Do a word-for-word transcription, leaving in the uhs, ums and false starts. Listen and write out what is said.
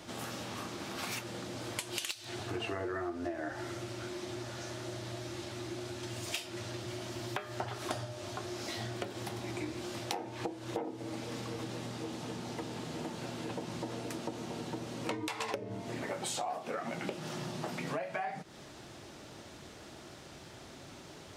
Just right around there. I got the saw up there. I'm going to be right back.